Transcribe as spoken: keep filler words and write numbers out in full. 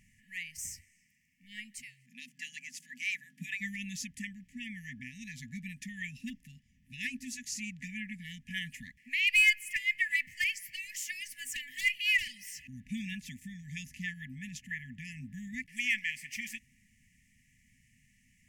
race. Mine too. Enough delegates forgave her, putting her on the September primary ballot as a gubernatorial hopeful, vying to succeed Governor Deval Patrick. Maybe it's time to replace those shoes with some high heels. Her opponents are former healthcare administrator Don Berwick. We in Massachusetts